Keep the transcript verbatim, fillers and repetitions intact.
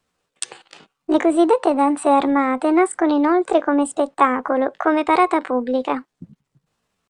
Le cosiddette danze armate nascono inoltre come spettacolo, come parata pubblica.